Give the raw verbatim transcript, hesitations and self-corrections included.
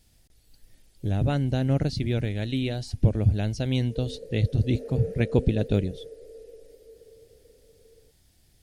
La banda no recibió regalías por los lanzamientos de estos discos recopilatorios.